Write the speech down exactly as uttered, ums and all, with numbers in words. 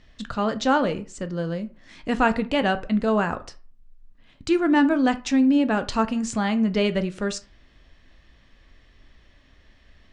"Should call it jolly," said Lily, "if I could get up and go out. Do you remember lecturing me about talking slang the day that he first